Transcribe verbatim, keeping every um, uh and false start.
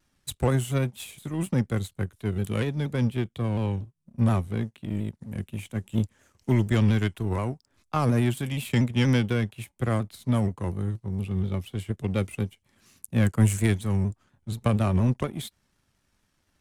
spojrzeć z różnej perspektywy. Dla jednych będzie to nawyk i jakiś taki ulubiony rytuał, ale jeżeli sięgniemy do jakichś prac naukowych, bo możemy zawsze się podeprzeć jakąś wiedzą zbadaną, to